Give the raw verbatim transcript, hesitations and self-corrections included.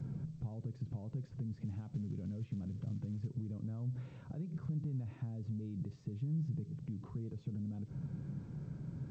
politics is politics. Things can happen that we don't know. She might have done things that we don't know. I think Clinton has made decisions that do create a certain amount of